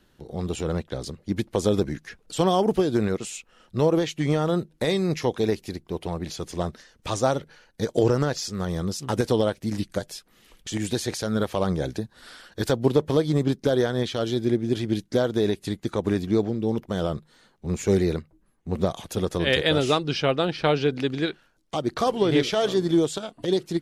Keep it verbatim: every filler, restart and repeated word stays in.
Onu da söylemek lazım. Hibrit pazarı da büyük. Sonra Avrupa'ya dönüyoruz. Norveç dünyanın en çok elektrikli otomobil satılan pazar e, oranı açısından yalnız. Adet olarak değil, dikkat. İşte yüzde seksenlere falan geldi. E tabi burada plug-in hibritler, yani şarj edilebilir hibritler de elektrikli kabul ediliyor. Bunu da unutmayalım. Bunu söyleyelim. Burada hatırlatalım e, tekrar. En azından dışarıdan şarj edilebilir. Abi kablo ile şarj ediliyorsa elektrik